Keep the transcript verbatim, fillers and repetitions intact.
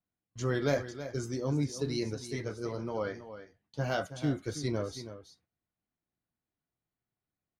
Joliet is the only city in the state of Illinois to have two casinos.